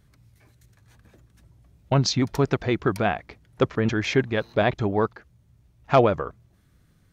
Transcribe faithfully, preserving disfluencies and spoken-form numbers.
Once you put the paper back, the printer should get back to work. However,